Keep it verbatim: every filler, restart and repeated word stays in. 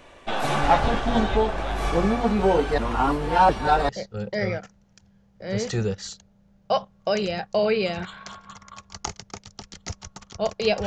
A quel punto, ognuno di voi che non ha un asla... Eh, there you go. Let's do this. Oh, oh yeah, oh yeah. Oh yeah.